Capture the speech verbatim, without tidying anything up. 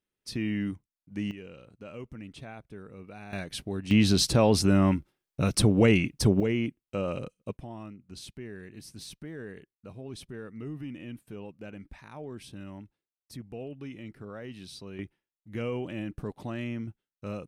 to the uh, the opening chapter of Acts, where Jesus tells them uh, to wait, to wait uh, upon the Spirit. It's the Spirit, the Holy Spirit, moving in Philip that empowers him to boldly and courageously go and proclaim uh,